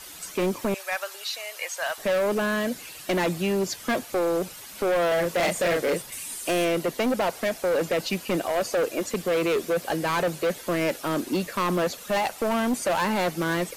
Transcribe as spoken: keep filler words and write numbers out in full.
Skin Queen Revolution. It's an apparel line, and I use Printful for that service. And the thing about Printful is that you can also integrate it with a lot of different um, e-commerce platforms. So I have mine